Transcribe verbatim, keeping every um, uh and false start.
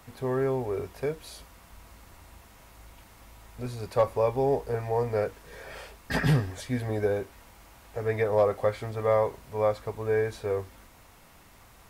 tutorial with tips. This is a tough level, and one that excuse me, that I've been getting a lot of questions about the last couple of days, so